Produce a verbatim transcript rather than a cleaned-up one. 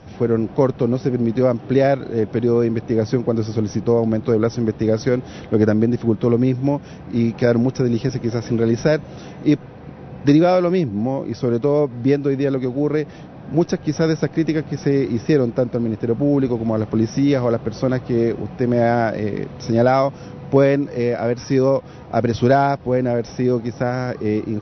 Fueron cortos, no se permitió ampliar el periodo de investigación cuando se solicitó aumento de plazo de investigación, lo que también dificultó lo mismo y quedaron muchas diligencias quizás sin realizar. Y derivado de lo mismo, y sobre todo viendo hoy día lo que ocurre, muchas quizás de esas críticas que se hicieron tanto al Ministerio Público como a las policías o a las personas que usted me ha eh, señalado, pueden eh, haber sido apresuradas, pueden haber sido quizás eh,